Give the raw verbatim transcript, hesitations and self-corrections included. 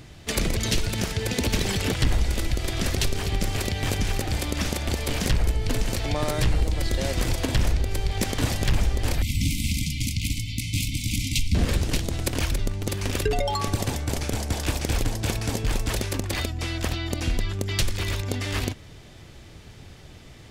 Come on, he's almost dead.